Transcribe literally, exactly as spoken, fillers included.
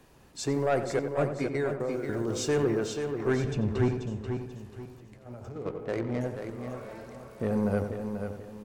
Seemed like, Seemed like, like to hear Brother Lucilius preach and teach and teach and preach and kind of hooked, amen, amen. And, uh, and uh,